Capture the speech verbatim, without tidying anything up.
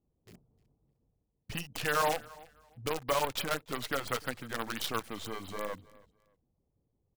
Pete Carroll, Bill Belichick, those guys I think are going to resurface as uh,